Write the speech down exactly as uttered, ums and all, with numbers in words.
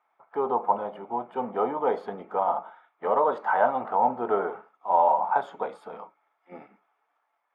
학교도 보내주고 좀 여유가 있으니까 여러 가지 다양한 경험들을 어, 할 수가 있어요. 음.